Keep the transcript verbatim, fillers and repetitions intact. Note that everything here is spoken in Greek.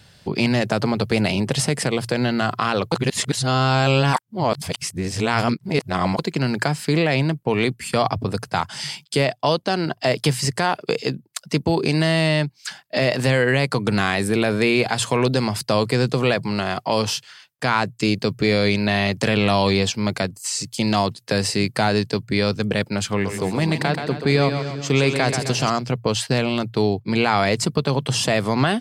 είναι τα άτομα τα οποία είναι intersex, αλλά αυτό είναι ένα άλλο. Αλλά τα κοινωνικά φύλλα είναι πολύ πιο αποδεκτά. Και όταν. Και φυσικά. Τύπου είναι ε, they're recognized, δηλαδή ασχολούνται με αυτό και δεν το βλέπουν ως κάτι το οποίο είναι τρελό ή ας πούμε κάτι της κοινότητας ή κάτι το οποίο δεν πρέπει να ασχοληθούμε. Είναι κάτι το οποίο σου λέει κάτσε αυτός ο άνθρωπος θέλει να του μιλάω έτσι, οπότε εγώ το σέβομαι